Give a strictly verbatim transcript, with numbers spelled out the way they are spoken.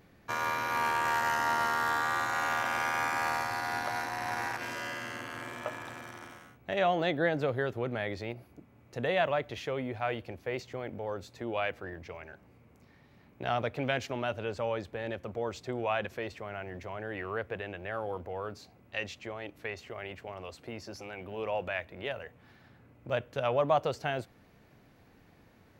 Hey all, Nate Granzo here with Wood Magazine. Today I'd like to show you how you can face joint boards too wide for your joiner. Now the conventional method has always been if the board's too wide to face joint on your joiner, you rip it into narrower boards, edge joint, face joint each one of those pieces, and then glue it all back together. But uh, what about those times